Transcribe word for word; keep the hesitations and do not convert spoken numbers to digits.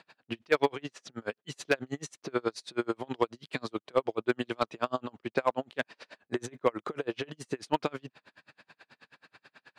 du terrorisme islamiste ce vendredi quinze octobre deux mille vingt et un. Un an plus tard, donc, les écoles, collèges et lycées sont invités